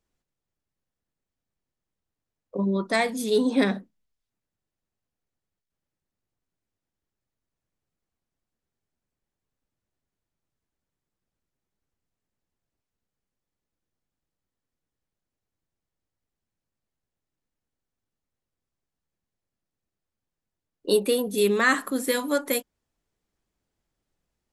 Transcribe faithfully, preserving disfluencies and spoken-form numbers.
Ô, tadinha. Entendi. Marcos, eu vou ter